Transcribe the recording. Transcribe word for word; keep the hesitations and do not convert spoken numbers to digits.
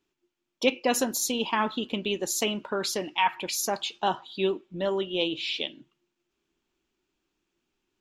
Dick doesn't see how he can be the same person after such a humiliation.